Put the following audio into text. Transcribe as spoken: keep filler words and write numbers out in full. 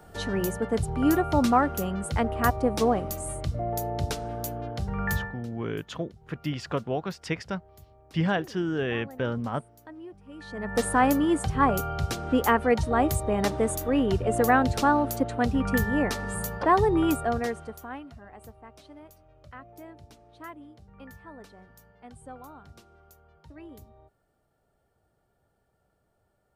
Trees with its beautiful markings and captive voice. Skulle uh, tro, fordi Scott Walkers tekster, de har altid uh, været meget. A mutation of the Siamese type. The average lifespan of this breed is around twelve to twenty-two years. Balinese owners define her as affectionate, active, chatty, intelligent, and so on. three.